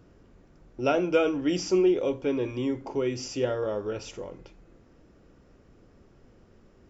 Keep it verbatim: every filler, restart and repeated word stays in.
Landon recently opened a new Kueh Syara restaurant.